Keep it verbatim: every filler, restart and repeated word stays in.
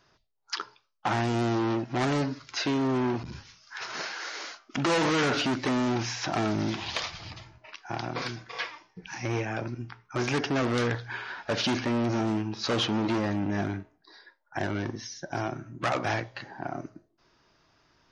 I wanted to go over a few things. Um, um, I, um, I was looking over a few things on social media, and um, I was um, brought back um,